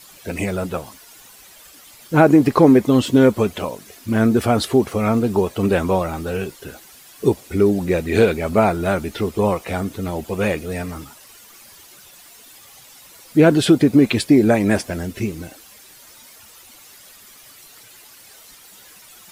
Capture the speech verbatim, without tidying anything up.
den hela dagen. Det hade inte kommit någon snö på ett tag, men det fanns fortfarande gott om den varan där ute. Upplogad i höga vallar vid trottoarkanterna och på vägrenarna. Vi hade suttit mycket stilla i nästan en timme.